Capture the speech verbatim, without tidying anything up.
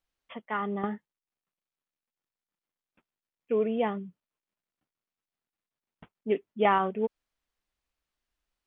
ชะการนะ รู้หรือยัง หยุดยาวด้วย